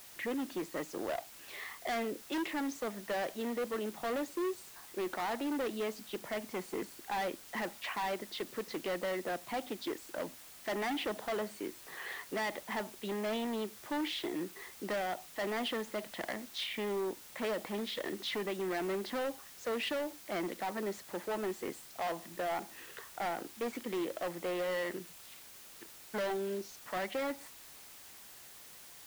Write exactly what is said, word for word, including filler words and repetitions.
opportunities as well. And in terms of the in-labeling policies regarding the E S G practices, I have tried to put together the packages of financial policies that have been mainly pushing the financial sector to pay attention to the environmental, social, and governance performances of the, uh, basically of their loans projects